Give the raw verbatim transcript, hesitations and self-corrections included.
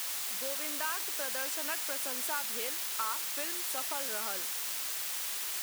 गोविन्दाक प्रदर्शनक प्रशंसा भेल आ फिल्म सफल रहल।